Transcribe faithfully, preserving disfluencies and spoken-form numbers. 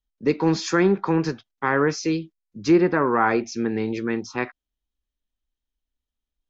The constrained content piracy, digital rights management